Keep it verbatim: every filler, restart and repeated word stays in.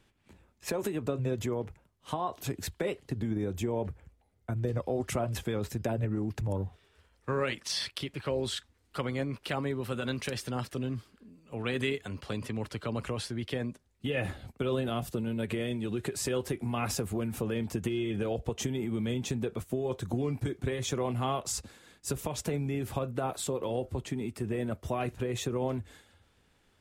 Celtic have done their job, Hearts expect to do their job, and then it all transfers to Danny Rule tomorrow. Right, keep the calls coming in. Cammy, we've had an interesting afternoon already and plenty more to come across the weekend. Yeah, brilliant afternoon again. You look at Celtic, massive win for them today. The opportunity, we mentioned it before, to go and put pressure on Hearts. It's the first time they've had that sort of opportunity to then apply pressure on.